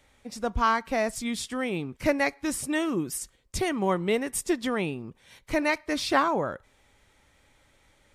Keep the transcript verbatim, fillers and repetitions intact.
It's the podcast you stream. Connect the snooze. ten more minutes to dream. Connect the shower.